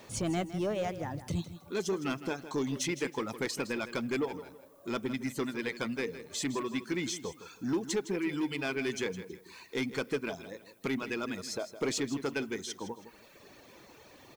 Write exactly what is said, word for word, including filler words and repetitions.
Se n'è Dio e agli altri. La giornata coincide con la festa della Candelora, la benedizione delle candele, simbolo di Cristo, luce per illuminare le genti. E in cattedrale, prima della messa, presieduta dal vescovo,